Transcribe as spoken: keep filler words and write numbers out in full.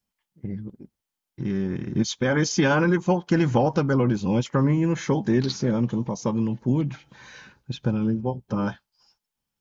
E eu espero esse ano ele vol- que ele volta a Belo Horizonte para mim ir no show dele esse ano, que ano passado eu não pude. Tô esperando ele voltar.